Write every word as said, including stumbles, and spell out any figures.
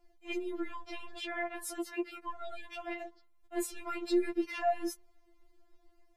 Any real danger, and since we people really enjoy it, let's see why do it because